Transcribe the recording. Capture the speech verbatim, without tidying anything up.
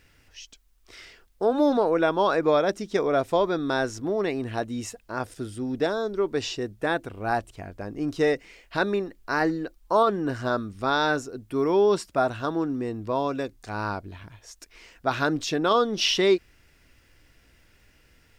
عموم علما عبارتی که عرفا به مضمون این حدیث افزودند رو به شدت رد کردند. اینکه همین الان هم وضع درست بر همون منوال قبل هست و همچنان شیء